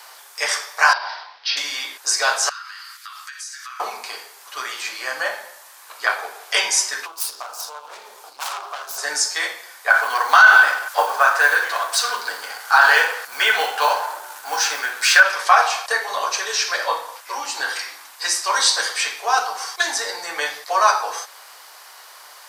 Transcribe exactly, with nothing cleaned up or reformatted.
Ech práve, či zgadzamy na obecne warunki, w której żyjemy, jako instytucje państwowe, naród palestyński, jako normalne obywatele, to absolutnie nie. Ale mimo to musimy przetrwać. Tego nauczyliśmy od różnych historycznych przykładów, między innymi Polaków.